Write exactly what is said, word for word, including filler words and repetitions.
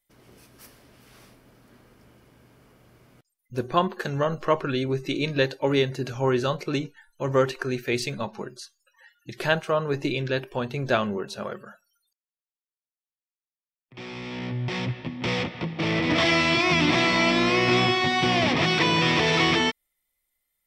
The pump can run properly with the inlet oriented horizontally or vertically facing upwards. It can't run with the inlet pointing downwards, however.